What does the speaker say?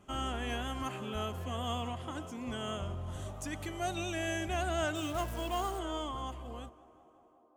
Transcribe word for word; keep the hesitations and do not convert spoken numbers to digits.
يا محلى فرحتنا تكمل لنا الأفراح.